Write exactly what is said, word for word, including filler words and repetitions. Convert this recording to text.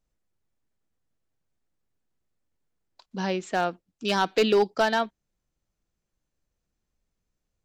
भाई साहब यहाँ पे लोग का ना